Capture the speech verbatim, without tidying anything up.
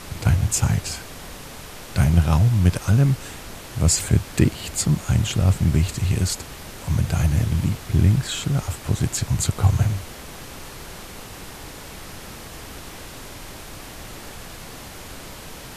deine Zeit, deinen Raum mit allem, was für dich zum Einschlafen wichtig ist, um in deine Lieblingsschlafposition zu kommen.